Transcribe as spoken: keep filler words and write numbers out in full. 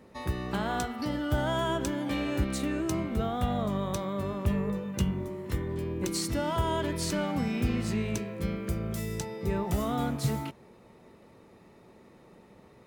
I've been loving you too long. It started so easy. You want to